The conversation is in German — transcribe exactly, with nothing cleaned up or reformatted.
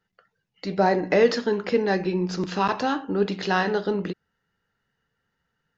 Die beiden älteren Kinder gingen zum Vater, nur die kleineren blieben.